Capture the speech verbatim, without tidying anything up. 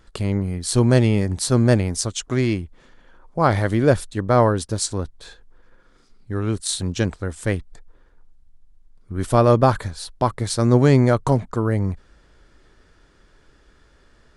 came ye, so many and so many in such glee? Why have ye left your bowers desolate, your lutes and gentler fate? We follow Bacchus, Bacchus on the wing, a conquering.